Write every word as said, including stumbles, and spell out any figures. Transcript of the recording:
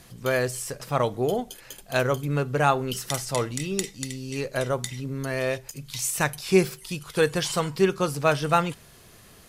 bez twarogu. Robimy brownie z fasoli i robimy jakieś sakiewki, które też są tylko z warzywami.